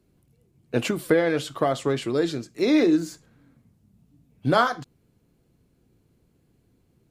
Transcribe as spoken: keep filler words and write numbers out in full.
and true fairness across race relations is not